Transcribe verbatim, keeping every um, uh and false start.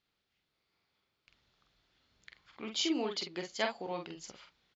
включи мультик в гостях у робинсов